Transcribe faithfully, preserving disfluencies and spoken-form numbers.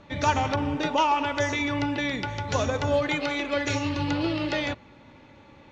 கடலுண்டு வானவெளியுண்டு பல கோடி உயிர்கள் இங்குண்டு